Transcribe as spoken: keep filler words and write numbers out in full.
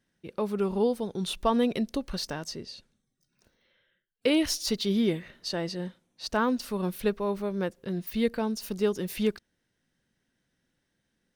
over de rol van ontspanning in topprestaties. Eerst zit je hier, zei ze, staand voor een flipover met een vierkant verdeeld in vier